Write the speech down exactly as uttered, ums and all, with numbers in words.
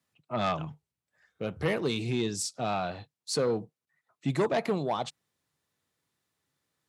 Um, no. But apparently he is. Uh, so if you go back and watch